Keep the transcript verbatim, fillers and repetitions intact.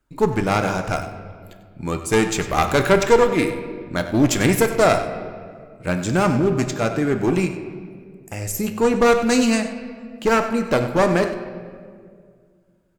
को बिला रहा था। मुझसे छिपाकर खर्च करोगी? मैं पूछ नहीं सकता। रंजना मुंह बिचकाते हुए बोली, ऐसी कोई बात नहीं है। क्या अपनी तनख्वाह मैं